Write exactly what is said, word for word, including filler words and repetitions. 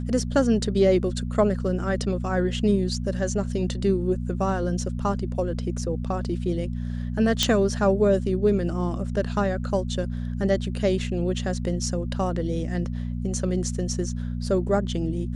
It is pleasant to be able to chronicle an item of Irish news that has nothing to do with the violence of party politics or party feeling, and that shows how worthy women are of that higher culture and education which has been so tardily and, in some instances, so grudgingly